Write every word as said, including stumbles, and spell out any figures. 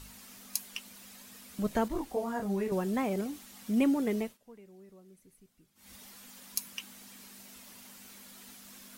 Mũtambũrũko wa rũĩ rwa Nile nĩ mũnene kũrĩ rũĩ rwa Mississippi.